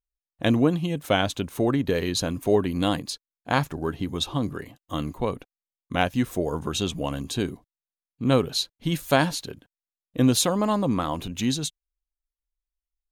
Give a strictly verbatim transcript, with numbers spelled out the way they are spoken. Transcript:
And when he had fasted forty days and forty nights, afterward he was hungry." Unquote. Matthew four, verses one and two. Notice, he fasted. In the Sermon on the Mount, Jesus